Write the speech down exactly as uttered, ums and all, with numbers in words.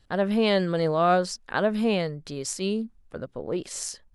Out of hand, money laws. Out of hand, do you see? For the police.